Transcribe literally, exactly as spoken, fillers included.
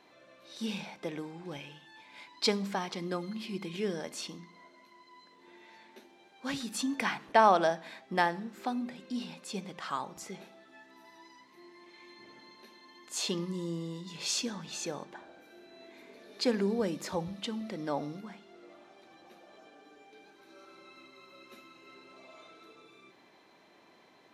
夜的芦苇蒸发着浓郁的热情。我已经感到了南方的夜间的陶醉，请你也嗅一嗅吧，这芦苇丛中的浓味。